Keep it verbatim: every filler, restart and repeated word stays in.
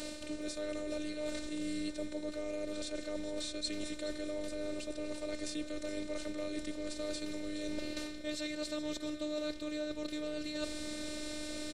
les ha ganado la liga y tampoco que ahora nos acercamos significa que lo vamos a ganar nosotros, ojalá que sí, pero también, por ejemplo, el Atlético está haciendo muy bien. Enseguida estamos con toda la actualidad deportiva del día.